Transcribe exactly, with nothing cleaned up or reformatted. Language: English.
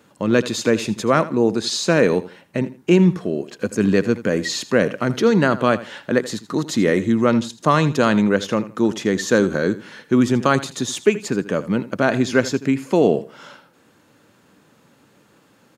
on legislation to outlaw the sale and import of the liver-based spread. I'm joined now by Alexis Gauthier, who runs fine dining restaurant Gauthier Soho, who was invited to speak to the government about his recipe for